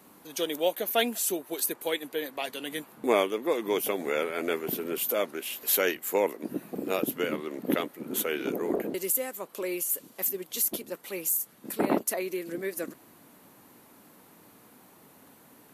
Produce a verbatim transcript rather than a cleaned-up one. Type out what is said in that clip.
the Johnny Walker thing, so what's the point in bringing it back down again? Well, they've got to go somewhere, and if it's an established site for them, that's better than camping at the side of the road. They deserve a place. If they would just keep their place clean and tidy and remove their